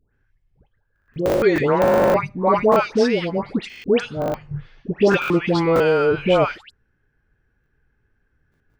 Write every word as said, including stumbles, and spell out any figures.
Det är ju det är bara säger det riktigt. Det känns liksom